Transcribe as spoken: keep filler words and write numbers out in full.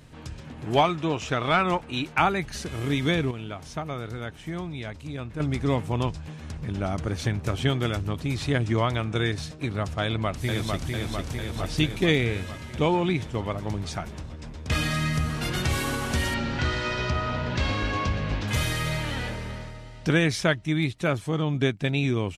Waldo Serrano y Alex Rivero en la sala de redacción, y aquí ante el micrófono en la presentación de las noticias, Joan Andrés y Rafael Martínez. Martínez, Martínez, Martínez Así que todo listo para comenzar. Tres activistas fueron detenidos